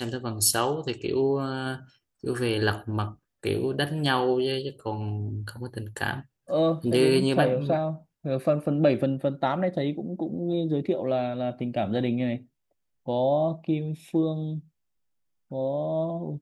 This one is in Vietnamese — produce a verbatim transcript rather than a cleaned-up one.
xem tới phần xấu thì kiểu ờ, kiểu về lật mặt, kiểu đánh nhau chứ, chứ còn không có tình cảm. Ờ thế như đến như chả hiểu bạn. sao. Ờ, phần phần bảy phần phần tám này thấy cũng cũng giới thiệu là là tình cảm gia đình như này, có Kim Phương, có